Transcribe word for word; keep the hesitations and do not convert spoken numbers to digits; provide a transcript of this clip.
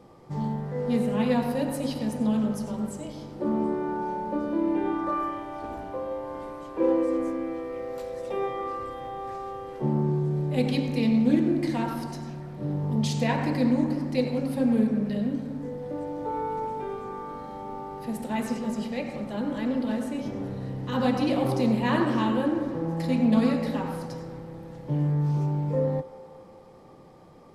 Jesaja vierzig, Vers neunundzwanzig. Er gibt den Müden Kraft und Stärke genug den Unvermögenden. Vers dreißig lasse ich weg und dann einunddreißig. Aber die auf den Herrn harren, kriegen neue Kraft.